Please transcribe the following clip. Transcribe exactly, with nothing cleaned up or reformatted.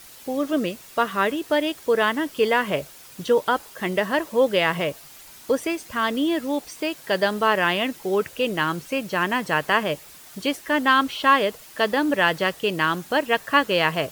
पूर्व में पहाड़ी पर एक पुराना किला है जो अब खंडहर हो गया है। उसे स्थानीय रूप से कदंबारायण कोट के नाम से जाना जाता है, जिसका नाम शायद कदंब राजा के नाम पर रखा गया है।